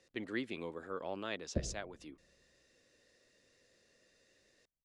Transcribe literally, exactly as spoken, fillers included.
Been grieving over her all night as I sat with you.